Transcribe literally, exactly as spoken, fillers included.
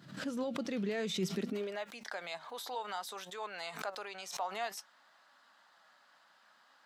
Злоупотребляющие спиртными напитками, условно осужденные, которые не исполняют